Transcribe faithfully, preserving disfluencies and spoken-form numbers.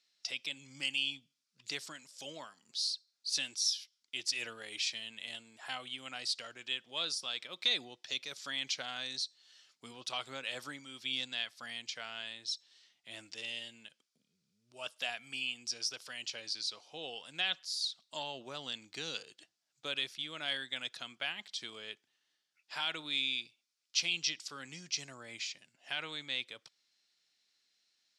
taken many different forms since its iteration, and how you and I started it was like, okay, we'll pick a franchise, we will talk about every movie in that franchise, and then what that means as the franchise as a whole, and that's all well and good. But if you and I are going to come back to it, how do we change it for a new generation? How do we make a